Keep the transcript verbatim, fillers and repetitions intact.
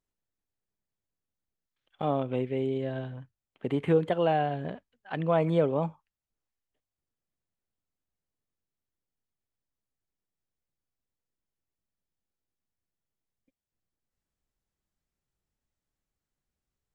Ờ vậy vậy ờ, vậy thì thường chắc là ăn ngoài nhiều đúng không?